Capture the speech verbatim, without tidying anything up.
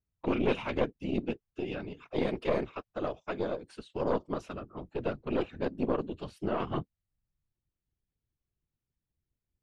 كل الحاجات دي بت يعني ايا كان، حتى لو حاجه اكسسوارات مثلا او كده، كل الحاجات دي برضو تصنيعها